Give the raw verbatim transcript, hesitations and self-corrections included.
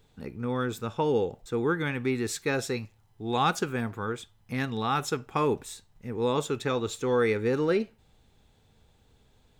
ignores the whole. So we're going to be discussing lots of emperors and lots of popes. It will also tell the story of Italy,